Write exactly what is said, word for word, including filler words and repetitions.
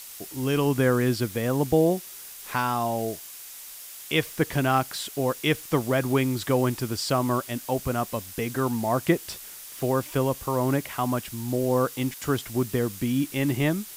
little there is available, how if the Canucks or if the Red Wings go into the summer and open up a bigger market for Filip Hronek, how much more interest would there be in him?